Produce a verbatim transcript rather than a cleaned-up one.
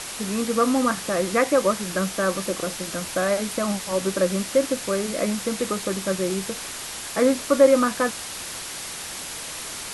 Seguinte, vamos marcar. Já que eu gosto de dançar, você gosta de dançar, isso é um hobby pra gente, sempre foi, a gente sempre gostou de fazer isso. A gente poderia marcar